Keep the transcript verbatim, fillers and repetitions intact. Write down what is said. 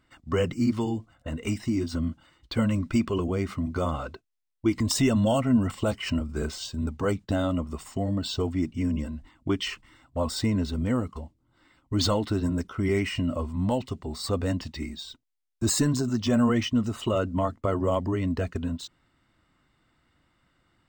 bred evil and atheism, turning people away from God. We can see a modern reflection of this in the breakdown of the former Soviet Union, which, while seen as a miracle, resulted in the creation of multiple sub-entities. The sins of the generation of the flood, marked by robbery and decadence,